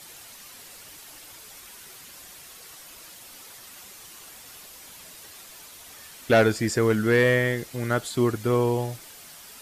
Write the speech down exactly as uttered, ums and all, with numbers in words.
Claro, sí se vuelve un absurdo